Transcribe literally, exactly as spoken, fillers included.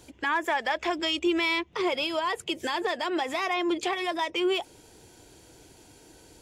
इतना ज्यादा थक गई थी मैं। अरे वाह, कितना ज्यादा मजा आ रहा है मुझे झाड़ू लगाते हुए।